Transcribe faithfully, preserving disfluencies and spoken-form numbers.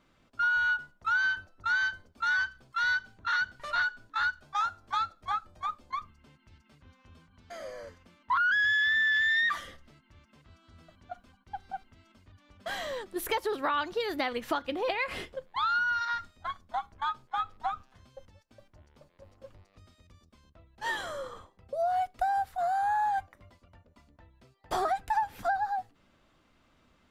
The sketch was wrong. He doesn't have any fucking hair. What the fuck? What the fuck?